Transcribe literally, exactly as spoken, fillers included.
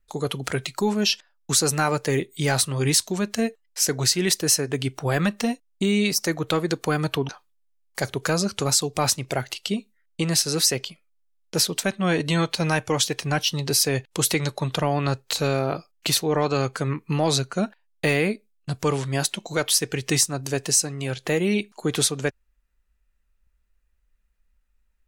когато го практикуваш, осъзнавате ясно рисковете, съгласили сте се да ги поемете и сте готови да поемете от. Както казах, това са опасни практики и не са за всеки. Да, съответно е един от най-простите начини да се постигне контрол над а, кислорода към мозъка е на първо място, когато се притиснат двете сънни артерии, които са от двете